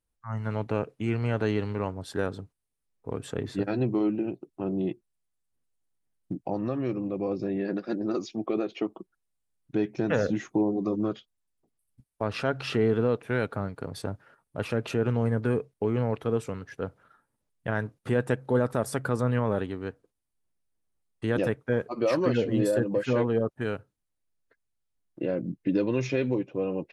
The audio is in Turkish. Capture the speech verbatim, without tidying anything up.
Aynen, o da yirmi ya da yirmi bir olması lazım gol sayısı. Yani böyle hani anlamıyorum da bazen yani hani nasıl bu kadar çok beklentisi Evet. düşük olan adamlar. Başakşehir'de atıyor ya kanka mesela. Başakşehir'in oynadığı oyun ortada sonuçta. Yani Piatek gol atarsa kazanıyorlar gibi. Ya Piatek de tabii ama çıkıyor, şimdi yani inisiyatif Başak alıyor, atıyor. yani bir de bunun şey boyutu var ama